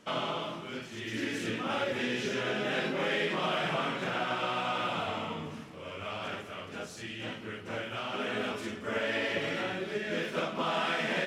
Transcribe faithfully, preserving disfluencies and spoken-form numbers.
The tears in my vision and weigh my heart down, but I found a secret when I knelt to pray.